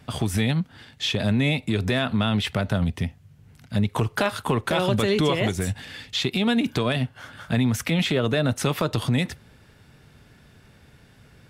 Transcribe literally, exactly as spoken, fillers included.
אחוזים שאני יודע מה המשפט האמיתי. אני כל כך כל כך בטוח בזה, שאם אני טועה, אני מסכים שירדן עד סוף התוכנית,